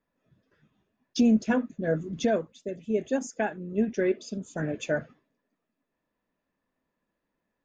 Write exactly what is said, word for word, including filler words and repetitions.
Gene Telpner joked that he had just gotten new drapes and furniture.